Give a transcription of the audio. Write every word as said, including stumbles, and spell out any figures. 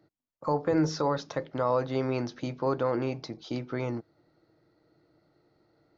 Open source technology means people don't need to keep reinventing